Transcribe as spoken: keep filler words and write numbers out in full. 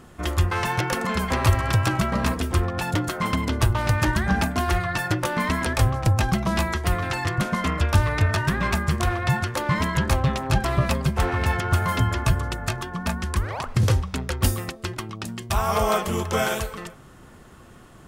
Àwa dúpẹ́